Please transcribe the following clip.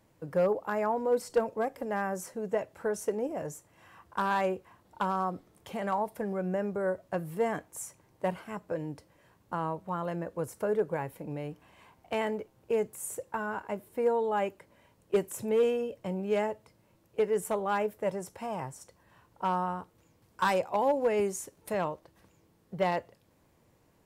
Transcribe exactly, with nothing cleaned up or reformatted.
ago, I almost don't recognize who that person is. I um, can often remember events that happened uh, while Emmett was photographing me, and it's, uh, I feel like it's me, and yet it is a life that has passed. Uh, I always felt that